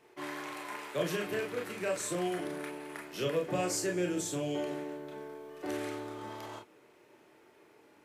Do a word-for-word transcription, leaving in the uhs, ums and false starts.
Quand j'étais petit garçon, je repassais mes leçons